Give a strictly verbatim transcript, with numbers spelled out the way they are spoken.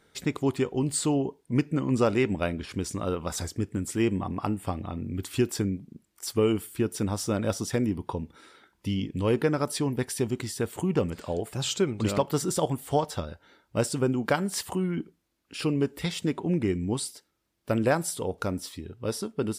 Technik wurde ja uns so mitten in unser Leben reingeschmissen. Also was heißt mitten ins Leben? Am Anfang an. Mit vierzehn, zwölf, vierzehn hast du dein erstes Handy bekommen. Die neue Generation wächst ja wirklich sehr früh damit auf. Das stimmt. Und ich ja. glaube, das ist auch ein Vorteil. Weißt du, wenn du ganz früh schon mit Technik umgehen musst, dann lernst du auch ganz viel. Weißt du, wenn du